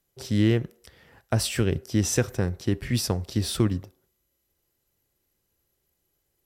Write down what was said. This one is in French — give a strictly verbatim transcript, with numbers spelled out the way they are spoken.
qui est assuré, qui est certain, qui est puissant, qui est solide.